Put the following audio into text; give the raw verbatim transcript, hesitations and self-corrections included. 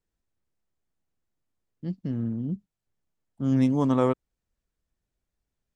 Ujú. Ninguno, la verdad.